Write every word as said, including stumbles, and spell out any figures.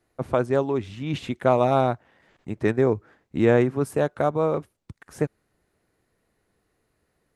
fazer a logística lá, entendeu? E aí você acaba